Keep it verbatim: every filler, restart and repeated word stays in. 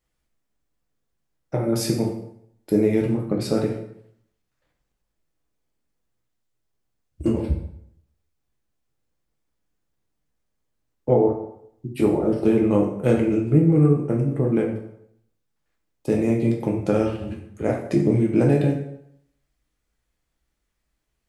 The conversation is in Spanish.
Ah, sí, pues, tiene que ver más con esa área. No, oh, yo igual estoy en lo- el mismo, el mismo problema. Tenía que encontrar práctico. Mi plan era